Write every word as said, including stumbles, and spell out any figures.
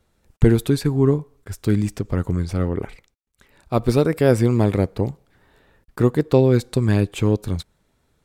pero estoy seguro que estoy listo para comenzar a volar. A pesar de que haya sido un mal rato, creo que todo esto me ha hecho transformar.